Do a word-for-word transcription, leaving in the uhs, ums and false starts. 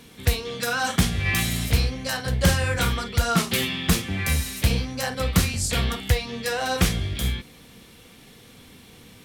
Finger, ain't got no dirt on my glove, ain't got no grease on my finger.